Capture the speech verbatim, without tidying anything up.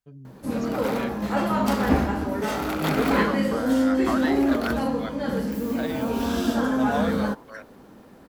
음 맞아요. 그 أيوه، حواليّا بقى اللي هو أيوه، طب هاقول لك